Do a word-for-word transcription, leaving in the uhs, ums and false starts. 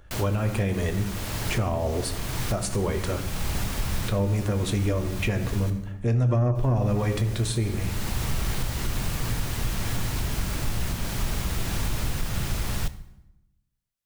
When I came in, Charles, that's the waiter, told me there was a young gentleman in the bar parlour waiting to see me.